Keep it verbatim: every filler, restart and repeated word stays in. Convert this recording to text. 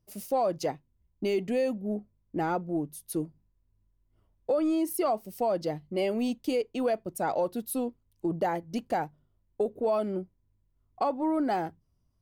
ofufe ọjà na-edu egwu na abụ otuto. Onye isi ofufe ọjà na-enwe ike iwepụta ọtụtụ ụda dịka okwu ọnụ. Ọ bụrụ na